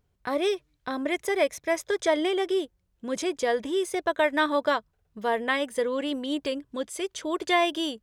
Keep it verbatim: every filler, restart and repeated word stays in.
अरे, अमृतसर एक्सप्रेस तो चलने लगी! मुझे जल्द ही इसे पकड़ना होगा, वरना एक ज़रूरी मीटिंग मुझसे छूट जाएगी।